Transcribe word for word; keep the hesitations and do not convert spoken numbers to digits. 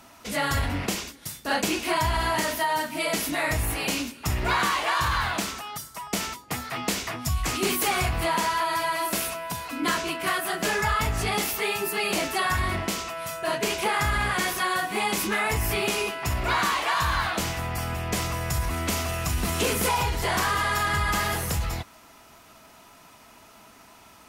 Done, but because of his mercy, right on! He saved us, not because of the righteous things we have done, but because of his mercy, right on! He saved us.